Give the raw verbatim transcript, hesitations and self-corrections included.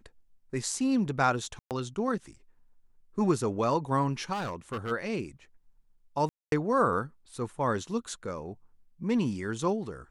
They seemed about as tall as Dorothy, who was a well-grown child for her age, although they were, so far as looks go, many years older.